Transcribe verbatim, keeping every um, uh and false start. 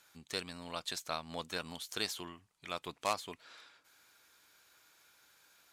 în termenul acesta modern, nu? Stresul la tot pasul.